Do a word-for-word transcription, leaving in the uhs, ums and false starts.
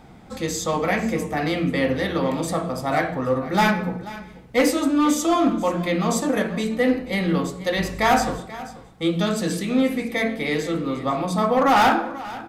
que sobran, que están en verde, lo vamos a pasar a color blanco. Esos no son, porque no se repiten en los tres casos. Entonces significa que esos los vamos a borrar